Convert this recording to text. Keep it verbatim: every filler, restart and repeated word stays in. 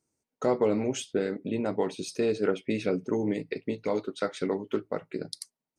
Ka pole Mustvee linnapoolses teeservas piisavalt ruumi, et mitu autot saaks seal ohutult parkida.